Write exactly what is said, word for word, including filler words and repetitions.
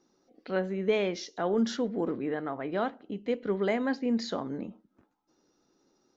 Resideix a un suburbi de Nova York i té problemes d'insomni.